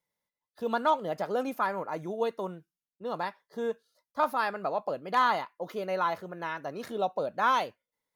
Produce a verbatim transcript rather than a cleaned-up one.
คือมันนอกเหนือจากเรื่องที่ไฟล์มันหมดอายุไว้ตุนนึกออกไหมคือถ้าไฟล์มันแบบว่าเปิดไม่ได้อะโอเคในไลน์คือมันนานแต่นี่คือเราเปิดได้